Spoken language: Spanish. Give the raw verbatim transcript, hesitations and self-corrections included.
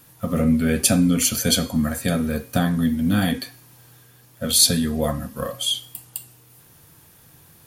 Aprovechando el suceso comercial de "Tango in the Night", el sello Warner Bros.